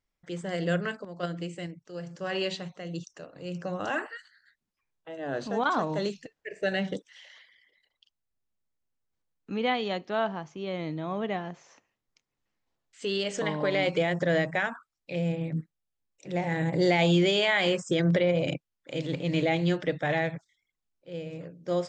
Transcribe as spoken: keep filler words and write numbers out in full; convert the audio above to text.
piezas del horno es como cuando te dicen tu vestuario ya está listo. Y es como, ah, bueno, ya, ya está Wow. listo el personaje. Mira, ¿y actuabas así en obras? Sí, es una escuela de O. teatro de acá. Eh, la, la idea es siempre el- en el año preparar eh, dos